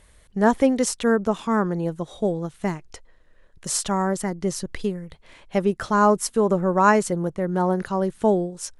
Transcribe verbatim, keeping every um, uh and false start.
Nothing disturbed the harmony of the whole effect. The stars had disappeared. Heavy clouds filled the horizon with their melancholy folds.